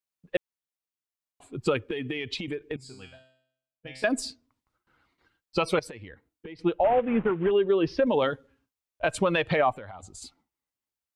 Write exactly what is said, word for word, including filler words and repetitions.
It's like they, they achieve it instantly. Make sense? So that's what I say here. Basically, all these are really, really similar. That's when they pay off their houses.